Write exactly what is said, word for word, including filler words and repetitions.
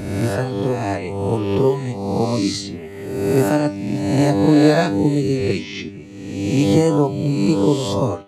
trovare poltrone comodissime, preparati a colleracco dei pesci. Vi chiedo un piccolo sforzo.